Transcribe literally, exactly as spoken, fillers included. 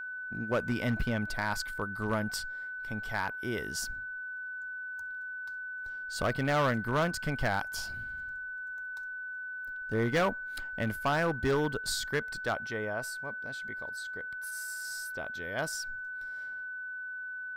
what the N P M task for grunt concat is. So I can now run grunt concat. There you go. And file build script.js. Whoop, that should be called scripts.js.